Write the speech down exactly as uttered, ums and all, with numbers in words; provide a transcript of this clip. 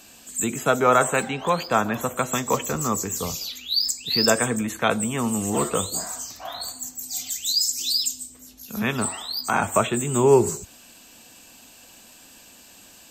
Tem que saber a hora certa de encostar, né? Só ficar só encostando não, pessoal. Deixa eu dar aquela beliscadinha um no outro, ó. Tá vendo? Aí afasta de novo.